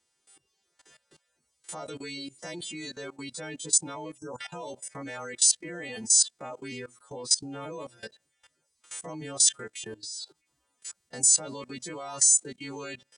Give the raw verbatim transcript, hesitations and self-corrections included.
Father, we thank you that we don't just know of your help from our experience, but we, of course, know of it from your scriptures. And so, Lord, we do ask that you would